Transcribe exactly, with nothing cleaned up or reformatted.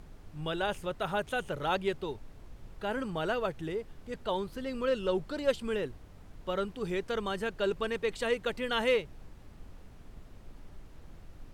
मला स्वतःचाच राग येतो, कारण मला वाटले की काउन्सेलिंगमुळे लवकर यश मिळेल, परंतु हे तर माझ्या कल्पनेपेक्षाही कठीण आहे.